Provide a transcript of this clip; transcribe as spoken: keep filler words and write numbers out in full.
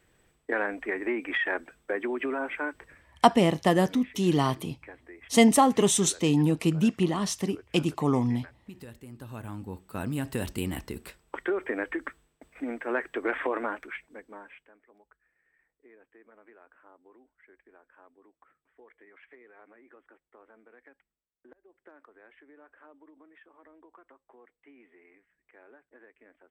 jelenti egy régisebb begyógyulását, aperta da tutti i lati, senz'altro sostegno che di pilastri e di colonne. Mi történt a harangokkal? Mi a történetük? A történetük, mint a legtöbb református, meg más templomok életében a világháború, sőt világháborúk fortélyos félelme igazgatta az embereket. Ledobták az első világháborúban is a harangokat, akkor tíz év kellett, ezerkilencszáz